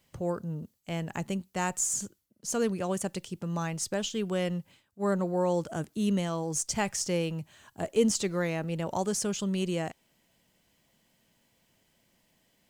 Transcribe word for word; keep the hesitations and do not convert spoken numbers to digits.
important. And I think that's something we always have to keep in mind, especially when we're in a world of emails, texting, uh, Instagram, you know, all the social media.